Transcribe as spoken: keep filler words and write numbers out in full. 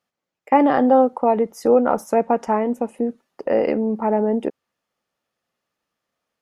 Keine andere Koalition aus zwei Parteien verfügt im Parlament